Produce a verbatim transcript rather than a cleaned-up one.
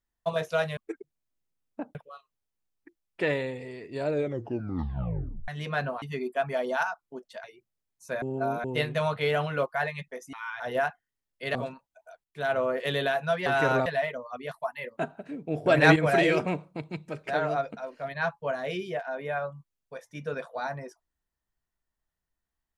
No me extraño. Que ya le dan a comer. En Lima no, dice que cambia allá, pucha, ahí. O sea, oh. tengo que ir a un local en específico. Allá era con, claro, el, el, no había heladero, había juanero. Un juanero bien frío. Claro, a, a, caminabas por ahí y había un puestito de juanes.